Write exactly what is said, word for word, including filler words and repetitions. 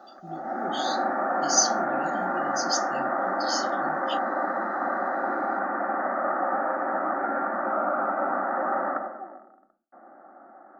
Une hausse est signe de l'arrivée d'un système anticyclonique.